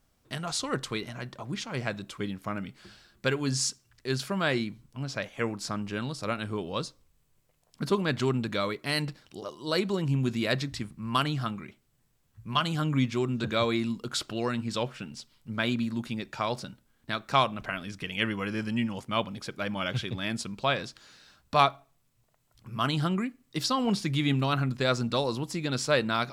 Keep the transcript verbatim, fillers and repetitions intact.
And I saw a tweet, and I, I wish I had the tweet in front of me, but it was it was from a, I'm going to say Herald Sun journalist. I don't know who it was. We're talking about Jordan De Goey and l- labeling him with the adjective money hungry. Money hungry Jordan De Goey exploring his options, maybe looking at Carlton. Now, Carlton apparently is getting everybody. They're the new North Melbourne, except they might actually land some players. But money hungry? If someone wants to give him nine hundred thousand dollars, what's he going to say? Nah,